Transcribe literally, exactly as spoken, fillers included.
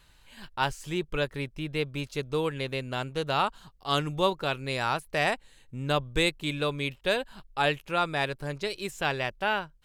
असली प्रकृति दे बिच्च दौड़ने दे नंद दा अनुभव करने आस्तै नब्बै किलो मीटर अल्ट्रा मैराथन च हिस्सा लैता।